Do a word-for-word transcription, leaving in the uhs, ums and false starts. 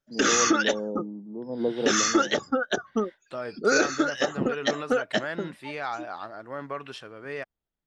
اللي هو ال اللون الأزرق اللي هناك ده. طيب في عندنا يا فندم غير اللون الأزرق كمان في ع ع ألوان برضه شبابية